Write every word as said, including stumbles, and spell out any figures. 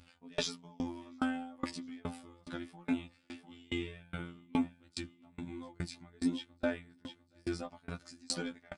Я сейчас был на, в октябре в Калифорнии, и ну, эти, там много этих магазинчиков, да, и короче, везде запах. Это, кстати, история такая.